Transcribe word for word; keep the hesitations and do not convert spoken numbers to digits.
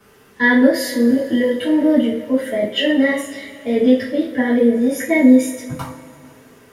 À Mossoul, le tombeau du prophète Jonas est détruit par les islamistes.